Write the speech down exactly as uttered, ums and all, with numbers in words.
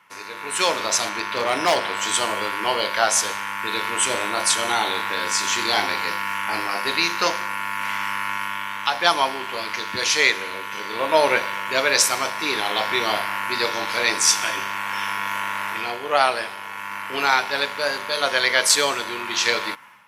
di reclusione. Da San Vittore a Noto ci sono le nove case di reclusione nazionali siciliane che hanno aderito. Abbiamo avuto anche il piacere, oltre che l'onore, di avere stamattina alla prima videoconferenza inaugurale una delle bella delegazione di un liceo di